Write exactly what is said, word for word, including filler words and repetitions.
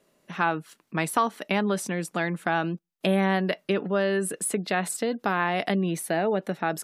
have myself and listeners learn from. And it was suggested by Anissa, What the Fabs